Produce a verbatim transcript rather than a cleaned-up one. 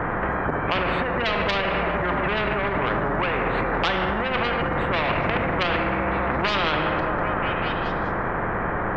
On a sit-down bike, you're bent over at the waist. I never saw anybody run